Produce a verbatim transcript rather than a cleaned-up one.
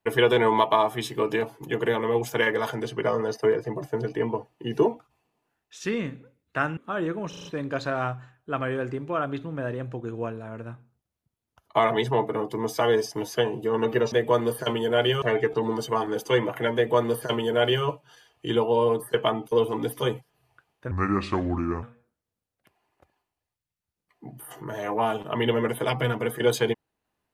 Prefiero tener un mapa físico, tío. Yo creo, no me gustaría que la gente supiera dónde estoy el cien por ciento del tiempo. ¿Y tú? Sí, tan... A ver, yo como estoy en casa la mayoría del tiempo, ahora mismo me daría un poco igual, la verdad. Ahora mismo, pero tú no sabes, no sé, yo no quiero saber cuándo sea millonario, saber que todo el mundo sepa dónde estoy. Imagínate cuándo sea millonario y luego sepan todos dónde estoy. Media seguridad. Me da igual, a mí no me merece la pena, prefiero ser